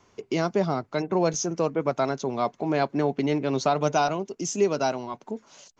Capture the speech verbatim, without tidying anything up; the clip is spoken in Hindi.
यहाँ पे हाँ कंट्रोवर्शियल तौर पे बताना चाहूंगा आपको, मैं अपने ओपिनियन के अनुसार बता रहा हूँ तो इसलिए बता रहा हूँ आपको